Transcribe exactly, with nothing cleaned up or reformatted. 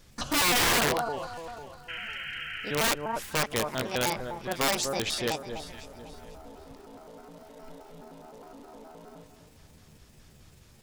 You know what? You know what? Fuck it. I'm gonna reverse this shit.